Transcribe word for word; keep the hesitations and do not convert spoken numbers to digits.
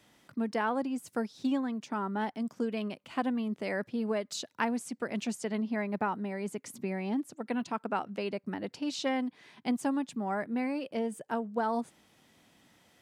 modalities for healing trauma, including ketamine therapy, which I was super interested in hearing about Mary's experience. We're going to talk about Vedic meditation and so much more. Mary is a wealth